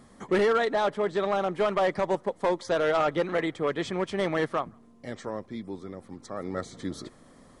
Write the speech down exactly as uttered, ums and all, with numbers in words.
We're here right now towards the end of the line. I'm joined by a couple of folks that are uh, getting ready to audition. What's your name? Where are you from? Antron Peebles, and I'm from Taunton, Massachusetts.